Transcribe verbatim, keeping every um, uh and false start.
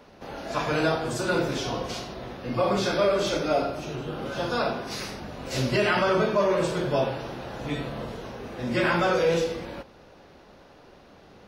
صح ولا لا؟ وصلنا للثريشولد. البابل شغال ولا مش شغال؟ شغال. الجين عماله بيكبر ولا مش بيكبر؟ الجين عماله ايش؟